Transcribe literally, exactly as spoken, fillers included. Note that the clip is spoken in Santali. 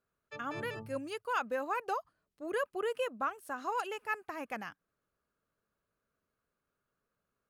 ᱟᱢᱨᱮᱱ ᱠᱟᱹᱢᱤᱭᱟᱹ ᱠᱚᱣᱟᱜ ᱵᱮᱣᱦᱟᱨ ᱫᱚ ᱯᱩᱨᱟᱹ ᱯᱩᱨᱤ ᱜᱮ ᱵᱟᱝ ᱥᱟᱦᱟᱣᱚᱜ ᱞᱮᱠᱟᱱ ᱛᱟᱦᱮᱸ ᱠᱟᱱᱟ ᱾